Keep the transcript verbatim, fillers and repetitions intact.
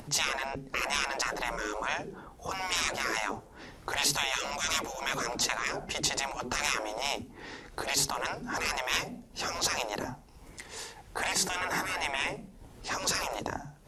지혜는 아내하는 자들의 마음을 혼미하게 하여 그리스도의 영광의 복음의 광채가 비치지 못하게 함이니 그리스도는 하나님의 형상이니라. 그리스도는 하나님의 형상입니다.